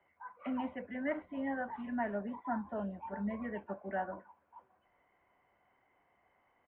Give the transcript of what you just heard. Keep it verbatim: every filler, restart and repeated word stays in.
En ese primer sínodo firma el obispo Antonio por medio de procurador.